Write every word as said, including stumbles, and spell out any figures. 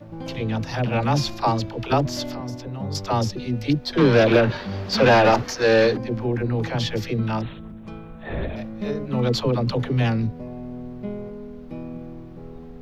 kring att herrarnas fanns på plats. Fanns det någonstans i ditt huvud eller sådär att eh, det borde nog kanske finnas eh, något sådant dokument